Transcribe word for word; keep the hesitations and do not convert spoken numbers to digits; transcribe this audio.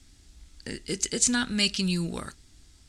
It's it's not making you work.